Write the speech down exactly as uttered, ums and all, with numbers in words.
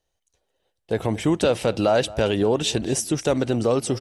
Der Computer vergleicht periodisch den Ist-Zustand mit dem Soll-Zustand.